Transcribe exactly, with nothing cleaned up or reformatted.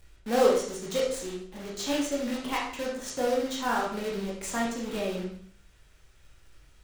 Lois was the gypsy, and the chase and recapture of the stolen child made an exciting game.